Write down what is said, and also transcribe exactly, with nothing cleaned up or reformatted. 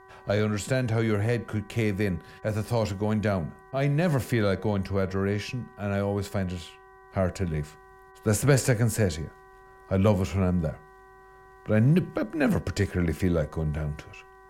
I understand how your head could cave in at the thought of going down. I never feel like going to adoration, and I always find it hard to leave. That's the best I can say to you. I love it when I'm there. But I n- I never particularly feel like going down to it.